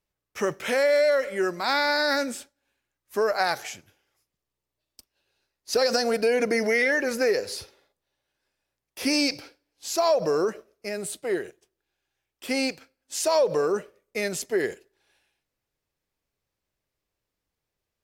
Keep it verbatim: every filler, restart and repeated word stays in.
Prepare your minds for action. Second thing we do to be weird is this. Keep sober in spirit. Keep sober in spirit.